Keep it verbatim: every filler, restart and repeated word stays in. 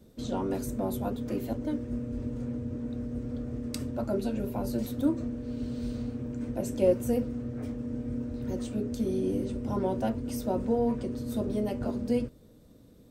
Genre, merci, bonsoir, tout est fait, là. C'est pas comme ça que je veux faire ça du tout. Parce que, tu sais, je veux qu'il... je veux prendre mon temps pour qu'il soit beau, que tout soit bien accordé.